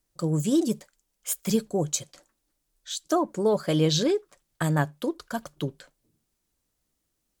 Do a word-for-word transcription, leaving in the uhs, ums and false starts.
Увидит, стрекочет. Что плохо лежит, она тут как тут.